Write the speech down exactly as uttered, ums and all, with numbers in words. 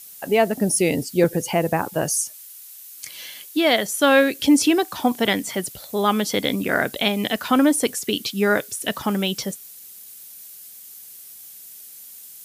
the other concerns Europe has had about this? Yeah, so consumer confidence has plummeted in Europe, and economists expect Europe's economy to